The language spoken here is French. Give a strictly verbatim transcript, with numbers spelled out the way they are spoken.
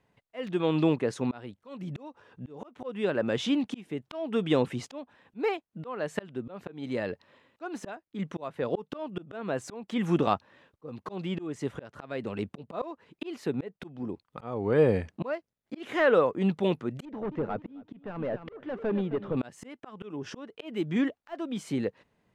Elle demande donc à son mari Candido de reproduire la machine qui fait tant de bien au fiston, mais dans la salle de bain familiale. Comme ça, il pourra faire autant de bains maçons qu'il voudra. Comme Candido et ses frères travaillent dans les pompes à eau, ils se mettent au boulot. Ah ouais Ouais. Il crée alors une pompe d'hydrothérapie qui permet à toute la famille d'être massée par de l'eau chaude et des bulles à domicile.